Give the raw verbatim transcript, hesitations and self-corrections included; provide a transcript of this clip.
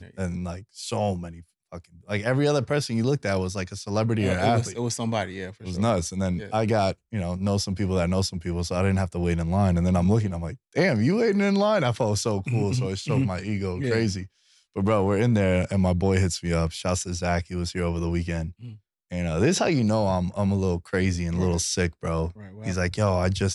and like so many fucking like every other person you looked at was like a celebrity yeah, or it athlete. Was, it was somebody, yeah, for sure. It was sure. nuts. And then yeah. I got you know know some people that know some people, so I didn't have to wait in line. And then I'm looking, I'm like, damn, you waiting in line? I felt so cool, so it stroked my ego yeah. crazy. But bro, we're in there, and my boy hits me up. Shouts to Zach, he was here over the weekend. Mm. And uh, this is how you know I'm I'm a little crazy and a little right. sick, bro. Right, wow. He's like, yo, I just